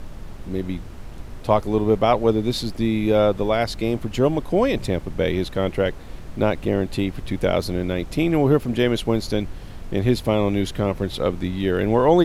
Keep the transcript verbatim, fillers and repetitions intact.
maybe talk a little bit about whether this is the uh, the last game for Gerald McCoy in Tampa Bay. His contract not guaranteed for two thousand nineteen. And we'll hear from Jameis Winston in his final news conference of the year. And we're only